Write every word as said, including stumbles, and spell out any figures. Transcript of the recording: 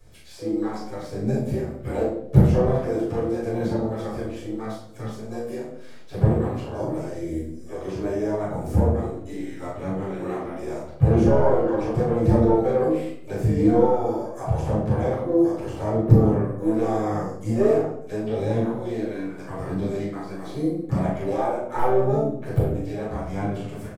sin más trascendencia, pero personas que después de tener esa conversación sin más trascendencia se ponen manos a la obra y lo que es una idea la conforman y la plasman en una realidad. Por eso el Consorcio Provincial de Bomberos decidió apostar por ERCU, apostar por una idea dentro de ERCU y en el departamento de I más D más I para crear algo que permitiera paliar esos efectos.